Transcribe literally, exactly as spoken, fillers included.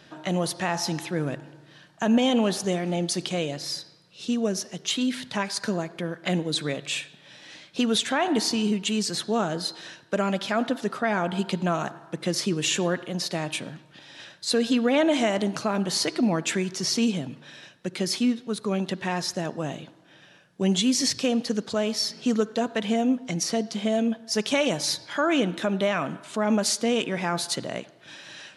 and was passing through it. A man was there named Zacchaeus. He was a chief tax collector and was rich. He was trying to see who Jesus was, but on account of the crowd, he could not, because he was short in stature. So he ran ahead and climbed a sycamore tree to see him, because he was going to pass that way. When Jesus came to the place, he looked up at him and said to him, "Zacchaeus, hurry and come down, for I must stay at your house today."